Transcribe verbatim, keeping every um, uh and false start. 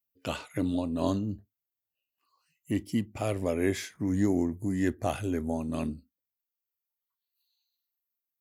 قهرمانان، یکی پرورش روی الگوی پهلوانان.